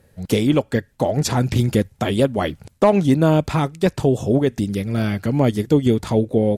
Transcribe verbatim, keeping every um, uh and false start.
紀錄嘅港產片嘅第一位。當然啦，拍一套好嘅電影啦，咁啊亦都要透過